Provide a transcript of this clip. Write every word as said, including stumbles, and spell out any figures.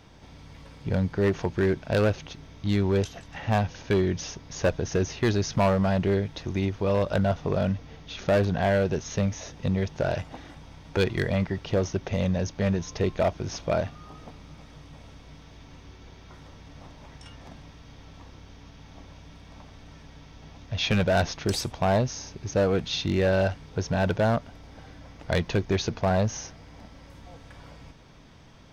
You ungrateful brute. I left you with half foods, Seppa says. Here's a small reminder to leave well enough alone. She fires an arrow that sinks in your thigh, but your anger kills the pain as bandits take off with the spy. I shouldn't have asked for supplies. Is that what she uh, was mad about? I took their supplies.